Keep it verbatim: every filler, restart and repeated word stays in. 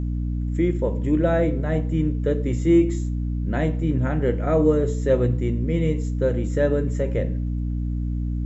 fifth of July nineteen thirty-six, nineteen hundred hours seventeen minutes thirty-seven seconds.